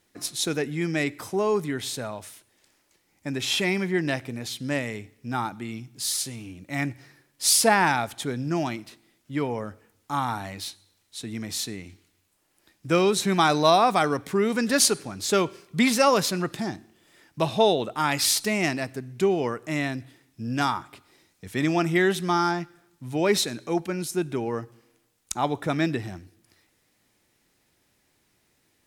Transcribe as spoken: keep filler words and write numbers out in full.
so that you may clothe yourself and the shame of your nakedness may not be seen. And salve to anoint your eyes so you may see. Those whom I love, I reprove and discipline. So be zealous and repent. Behold, I stand at the door and knock. If anyone hears my voice and opens the door, I will come into him